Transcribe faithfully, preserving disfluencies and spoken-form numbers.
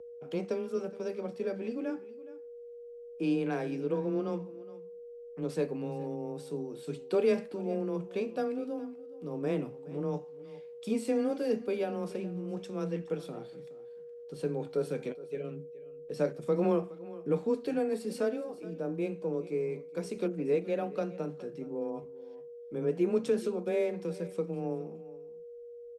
treinta minutos después de que partió la película. Y nada, y duró como unos, no sé, como su, su historia estuvo unos treinta minutos, no menos, como unos quince minutos, y después ya no sé mucho más del personaje. Entonces me gustó eso, que lo hicieron. Exacto, fue como lo justo y lo necesario, y también como que casi que olvidé que era un cantante, tipo, me metí mucho en su papel, entonces fue como,